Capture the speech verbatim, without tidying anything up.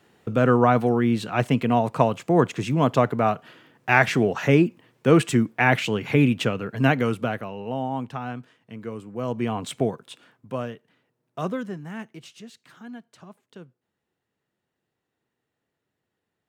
the better rivalries, I think, in all of college sports, because you want to talk about actual hate. Those two actually hate each other, and that goes back a long time and goes well beyond sports. But other than that, it's just kind of tough to